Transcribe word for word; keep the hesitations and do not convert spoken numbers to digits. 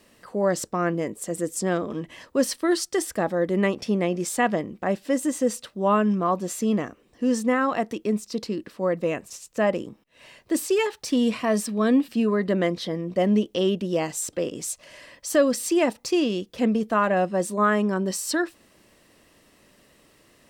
correspondence, as it's known, was first discovered in nineteen ninety-seven by physicist Juan Maldacena, who's now at the Institute for Advanced Study. The C F T has one fewer dimension than the A D S space, so C F T can be thought of as lying on the surface